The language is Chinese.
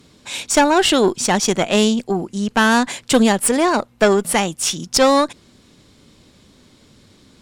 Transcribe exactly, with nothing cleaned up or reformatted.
小老鼠小写的 A 五一八，重要资料都在其中。